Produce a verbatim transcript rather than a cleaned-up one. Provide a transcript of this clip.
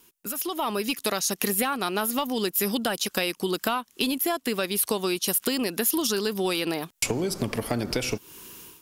За словами Віктора Шакерзяна, назва вулиці Гудачика і Кулика – ініціатива військової частини, де служили воїни. Лист на прохання те, щоб